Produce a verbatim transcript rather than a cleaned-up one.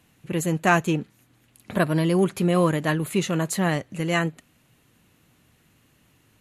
presentati proprio nelle ultime ore dall'Ufficio Nazionale delle Ant-